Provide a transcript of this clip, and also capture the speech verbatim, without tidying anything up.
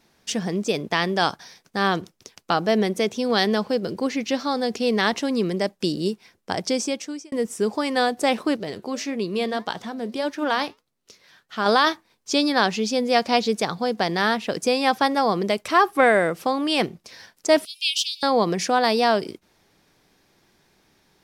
是很简单的。那宝贝们在听完了绘本故事之后呢，可以拿出你们的笔，把这些出现的词汇呢，在绘本故事里面呢，把它们标出来。好啦， Jenny 老师现在要开始讲绘本啦。首先要翻到我们的 cover 封面，在封面上呢，我们说了要